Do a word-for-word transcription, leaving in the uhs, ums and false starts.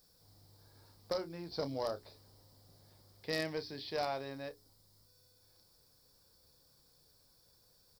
but it needs some work. Canvas is shot in it.